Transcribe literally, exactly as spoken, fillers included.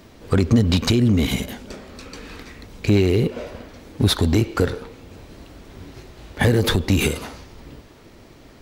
और इतने डिटेल में है कि उसको देखकर हैरत होती है।